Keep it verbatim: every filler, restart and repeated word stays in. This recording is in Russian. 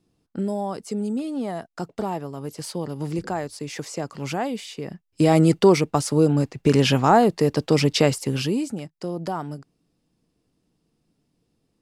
Но, тем не менее, как правило, в эти ссоры вовлекаются еще все окружающие, и они тоже по-своему это переживают, и это тоже часть их жизни, то да, мы